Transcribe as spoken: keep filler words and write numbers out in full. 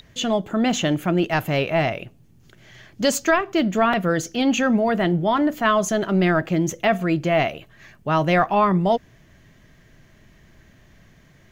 additional permission from the F A A. Distracted drivers injure more than one thousand Americans every day. While there are multiple